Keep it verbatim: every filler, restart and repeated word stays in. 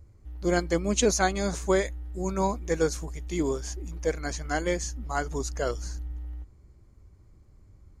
Durante muchos años fue uno de los fugitivos internacionales más buscados.